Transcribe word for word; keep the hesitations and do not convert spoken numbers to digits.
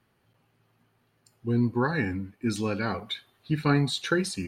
When Brian is let out, he finds Tracy